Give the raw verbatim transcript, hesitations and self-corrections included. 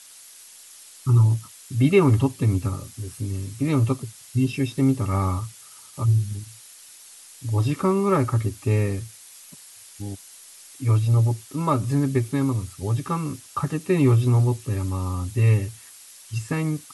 あの、ビデオに撮ってみたらですね、ビデオに撮って編集してみたら、あの、ごじかんぐらいかけて、もうよじ登っ、まあ全然別の山なんですけど、ごじかんかけてよじ登った山で、実際に